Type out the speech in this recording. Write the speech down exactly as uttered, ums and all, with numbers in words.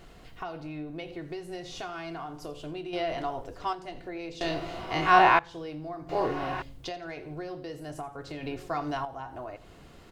how to make your business shine on social media and all of the content creation, and how to actually, more importantly, generate real business opportunity from all that noise.